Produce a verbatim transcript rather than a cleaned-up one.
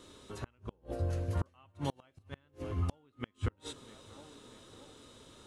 Montana Gold. For optimal lifespan, always make sure to